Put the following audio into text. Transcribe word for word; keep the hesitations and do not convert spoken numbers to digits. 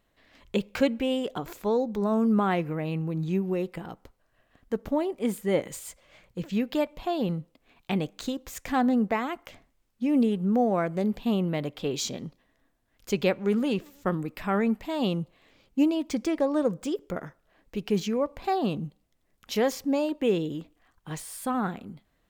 It could be a full-blown migraine when you wake up. The point is this: if you get pain and it keeps coming back, you need more than pain medication. To get relief from recurring pain, you need to dig a little deeper, because your pain just may be a sign